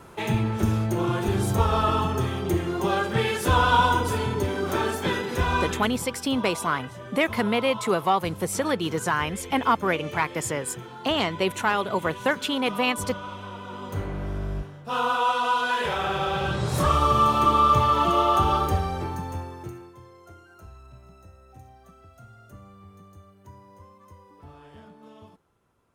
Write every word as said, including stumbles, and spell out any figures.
The twenty sixteen baseline. They're committed to evolving facility designs and operating practices. And they've trialed over thirteen advanced...